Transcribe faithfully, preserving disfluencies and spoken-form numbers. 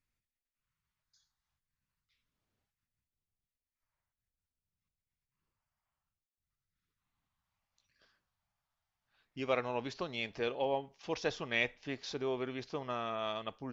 Io guarda, non ho visto niente, ho- forse è su Netflix, devo aver visto una, una